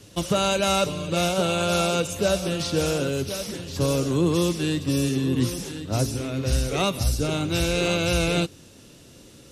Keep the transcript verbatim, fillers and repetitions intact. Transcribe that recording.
فلما استمشت فرو بگیری غزل رفسنه